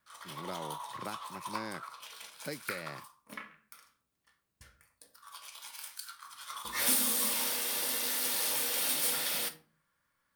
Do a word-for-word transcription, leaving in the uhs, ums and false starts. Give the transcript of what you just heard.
ของเรารักมากๆได้แก่